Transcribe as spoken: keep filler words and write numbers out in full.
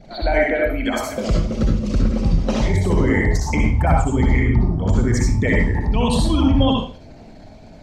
la eternidad. Esto es en caso de que el mundo se desintegre. Nos fuimos